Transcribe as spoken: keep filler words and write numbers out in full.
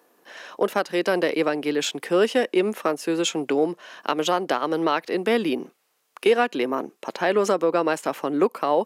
und Vertretern der evangelischen Kirche im französischen Dom am Gendarmenmarkt in Berlin. Gerald Lehmann, parteiloser Bürgermeister von Luckau,